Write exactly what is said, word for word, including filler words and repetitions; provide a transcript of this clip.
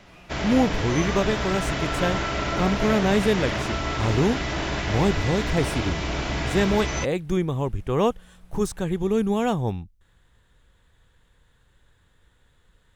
মোৰ ভৰিৰ বাবে কৰা চিকিৎসাই কাম কৰা নাই যেন লাগিছিল আৰু মই ভয় খাইছিলোঁ যে মই এক দুই মাহৰ ভিতৰত খোজ কাঢ়িবলৈ নোৱাৰা হ'ম।